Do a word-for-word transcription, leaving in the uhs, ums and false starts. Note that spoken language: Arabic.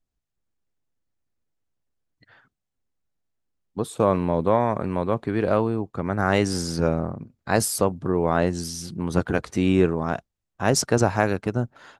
بص، هو الموضوع الموضوع كبير قوي، وكمان عايز آه، عايز صبر، وعايز مذاكرة كتير، وعايز كذا حاجة كده.